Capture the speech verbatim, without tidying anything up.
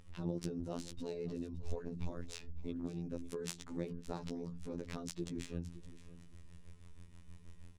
Hamilton thus played an important part in winning the first great battle for the Constitution.